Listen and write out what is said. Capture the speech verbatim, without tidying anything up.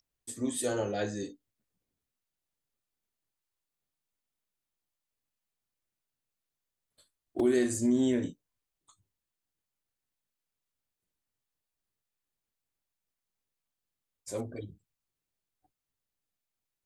فلوس يعني ولا عايز ايه؟ قول يا زميلي. سمكة.